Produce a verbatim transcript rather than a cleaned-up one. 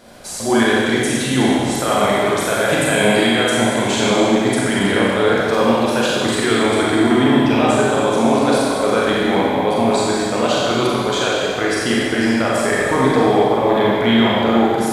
с более тридцатью странами, которые стали официальным делегациям, в том числе на уровне вице-премьеров. Это ну, достаточно такой серьезный высокий уровень. Для нас это возможность показать региону, возможность выйти на наши производственные площадки, провести презентации. Кроме того, проводим прием торговых